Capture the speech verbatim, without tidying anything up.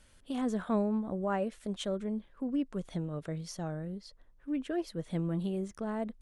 He has a home, a wife, and children who weep with him over his sorrows, who rejoice with him when he is glad,